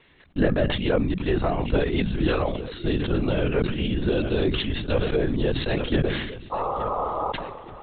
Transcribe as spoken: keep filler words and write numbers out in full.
La batterie omniprésente et du violon, c'est une reprise de Christophe Miesak.